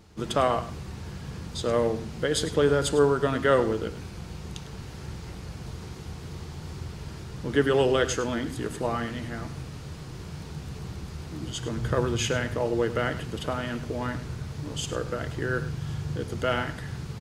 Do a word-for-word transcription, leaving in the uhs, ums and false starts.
the top. So basically that's where we're going to go with it. We'll give you a little extra length, your fly anyhow. I'm just going to cover the shank all the way back to the tie-in point. We'll start back here at the back.